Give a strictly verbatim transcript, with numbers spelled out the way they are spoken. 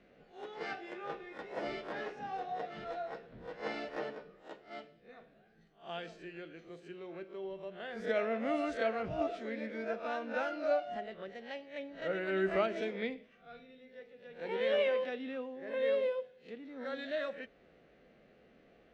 I see a little silhouette of a man. Scaramouche, Scaramouche, will you do the fandango? Very frightening me. Galileo, Galileo, Galileo, Galileo.